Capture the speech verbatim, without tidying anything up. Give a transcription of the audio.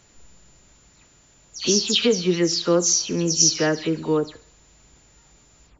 тысяча девятьсот семидесятый год.